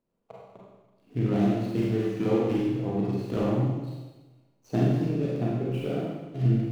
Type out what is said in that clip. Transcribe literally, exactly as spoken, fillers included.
He ran his fingers slowly over the stones, sensing their temperature and